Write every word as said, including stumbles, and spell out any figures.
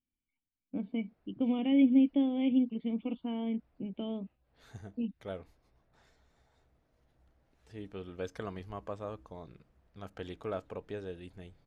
No sé. Y como ahora Disney todo es inclusión forzada en, en todo. Sí. Claro. Sí, pues ves que lo mismo ha pasado con las películas propias de Disney.